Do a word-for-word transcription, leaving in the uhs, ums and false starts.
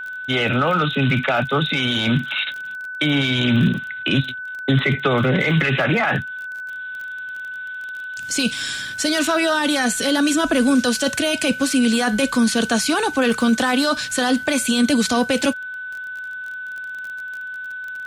gobierno, los sindicatos y, y, y el sector empresarial. Sí. Señor Fabio Arias, eh, la misma pregunta. ¿Usted cree que hay posibilidad de concertación o por el contrario será el presidente Gustavo Petro?